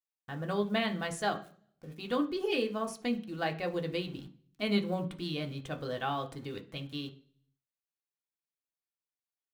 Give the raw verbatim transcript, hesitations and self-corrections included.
I'm an old man myself, but if you don't behave, I'll spank you like I would a baby, and it won't be any trouble at all to do it, thanky.